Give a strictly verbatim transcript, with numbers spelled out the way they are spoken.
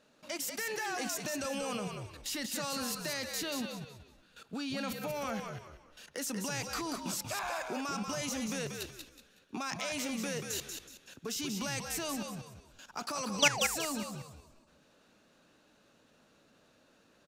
Extendo, Extendo on them. Shit tall as that too. We in a foreign. It's a black coupe with my blazing bitch, my Asian bitch, but she black too. I call her Black Sue.